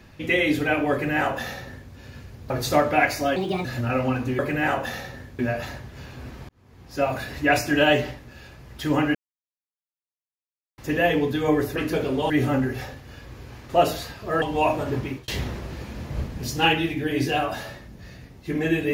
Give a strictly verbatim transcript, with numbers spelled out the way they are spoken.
Days without working out, I would start backsliding again, and I don't want to do working out. Do that. So yesterday, two hundred. Today we'll do over three. Took a long three hundred plus or walk on the beach. It's ninety degrees out. Humidity.